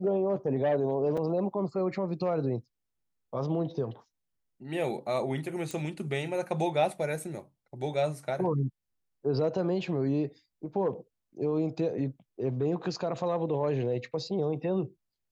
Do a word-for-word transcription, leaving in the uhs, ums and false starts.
ganhou, tá ligado? Eu, eu não lembro quando foi a última vitória do Inter. Faz muito tempo. Meu, a- o Inter começou muito bem, mas acabou o gás, parece, meu. Acabou o gás dos caras. Pô, exatamente, meu. E, e pô, eu entendo. É bem o que os caras falavam do Roger, né? E, tipo assim, eu entendo.